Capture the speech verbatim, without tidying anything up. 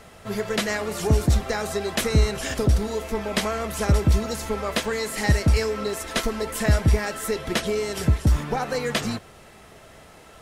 Here and now is Rose two thousand ten. Don't do it for my moms, I don't do this for my friends. Had an illness from the time God said begin. While they are deep